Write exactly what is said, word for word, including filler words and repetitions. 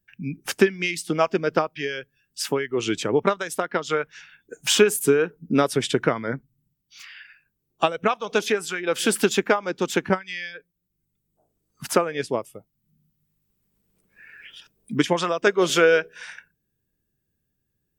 w tym miejscu, na tym etapie swojego życia. Bo prawda jest taka, że wszyscy na coś czekamy, ale prawdą też jest, że ile wszyscy czekamy, to czekanie wcale nie jest łatwe. Być może dlatego, że